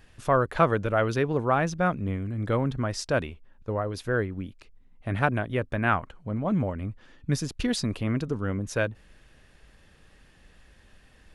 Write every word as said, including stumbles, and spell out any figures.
far recovered that I was able to rise about noon and go into my study, though I was very weak, and had not yet been out, when one morning Missus Pearson came into the room and said,